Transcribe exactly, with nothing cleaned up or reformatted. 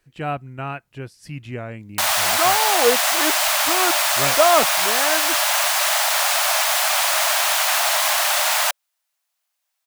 job not just CGIing the entire No, thing. it's it's good right. stuff, man.